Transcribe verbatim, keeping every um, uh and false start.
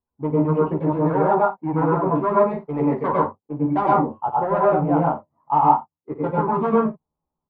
de que yo soy de droga y de las emociones en el sector. Invitamos a toda la comunidad a que se funcionen